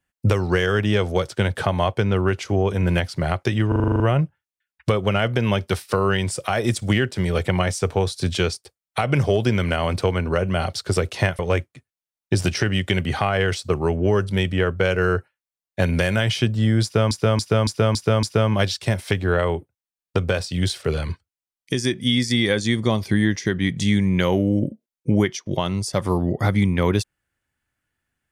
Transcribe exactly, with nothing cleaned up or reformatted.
the rarity of what's going to come up in the ritual in the next map that you run. But when I've been like deferring, I, it's weird to me. Like, am I supposed to just, I've been holding them now until I'm in red maps because I can't, like, is the tribute going to be higher? So the rewards maybe are better. And then I should use them, them, them, them, them, them. I just can't figure out the best use for them. Is it easy as you've gone through your tribute? Do you know which ones have, re- have you noticed?